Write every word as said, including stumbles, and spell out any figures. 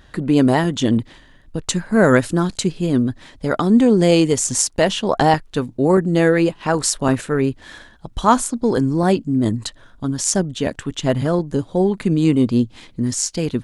could be imagined, but to her, if not to him, there underlay this special act of ordinary housewifery, a possible enlightenment on a subject which had held the whole community in a state of